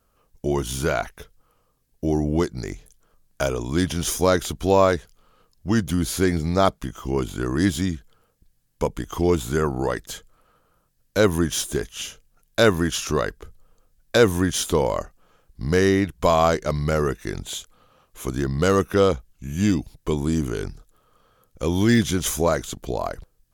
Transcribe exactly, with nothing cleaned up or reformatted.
or Zach, or Whitney. At Allegiance Flag Supply, we do things not because they're easy, but because they're right. Every stitch, every stripe, every star, made by Americans, for the America you believe in. Allegiance Flag Supply.